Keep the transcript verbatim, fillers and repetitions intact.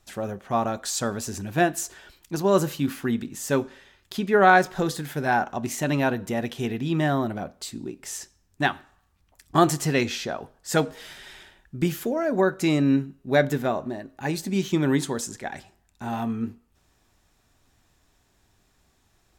for other products, services, and events, as well as a few freebies. So keep your eyes posted for that. I'll be sending out a dedicated email in about two weeks. Now, on to today's show. So before I worked in web development, I used to be a human resources guy. Um,